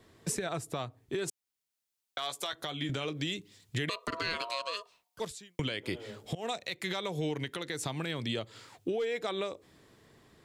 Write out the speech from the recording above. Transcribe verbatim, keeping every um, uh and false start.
ਸਿਆਸਤਾ ਇਹ ਸਿਆਸਤ ਅਕਾਲੀ ਦਲ ਦੀ ਜਿਹੜੀ ਪ੍ਰਧਾਨਗੀ ਦੀ ਕੁਰਸੀ ਨੂੰ ਲੈ ਕੇ ਹੁਣ ਇੱਕ ਗੱਲ ਹੋਰ ਨਿਕਲ ਕੇ ਸਾਹਮਣੇ ਆਉਂਦੀ ਆ। ਉਹ ਇਹ ਗੱਲ